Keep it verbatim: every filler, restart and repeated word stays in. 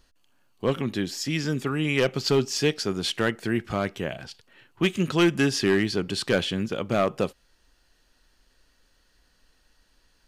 Welcome to Season three, Episode six of the Strike three podcast. We conclude this series of discussions about the